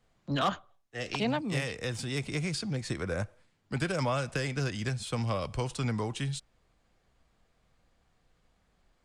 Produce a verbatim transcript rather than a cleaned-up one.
Nå, jeg kender dem. Ja, altså, jeg, jeg kan simpelthen ikke se, hvad det er. Men det der er meget, der er en, der hedder Ida, som har postet en emoji.